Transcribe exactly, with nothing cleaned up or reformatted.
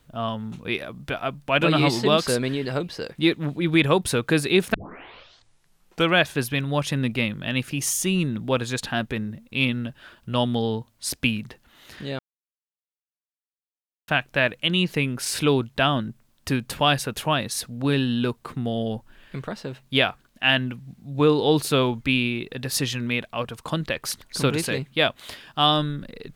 Um, yeah, but I, I don't well, know how it works. So. I mean, you'd hope so. You, we, we'd hope so, because if the, the ref has been watching the game and if he's seen what has just happened in normal speed, yeah, the fact that anything slowed down to twice or thrice will look more impressive. Yeah, and will also be a decision made out of context, Completely. so to say. Yeah. Um.